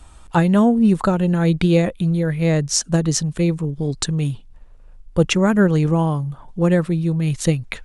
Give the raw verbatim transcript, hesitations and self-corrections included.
I know you've got an idea in your heads that isn't favorable to me, but you're utterly wrong, whatever you may think.